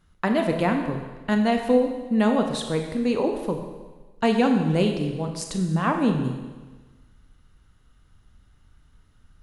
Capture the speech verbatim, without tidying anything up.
I never gamble, and therefore no other scrape can be awful. A young lady wants to marry me.